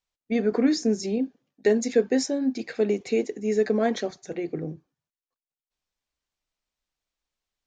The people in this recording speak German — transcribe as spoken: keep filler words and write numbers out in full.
Wir begrüßen sie, denn sie verbessern die Qualität dieser Gemeinschaftsregelung.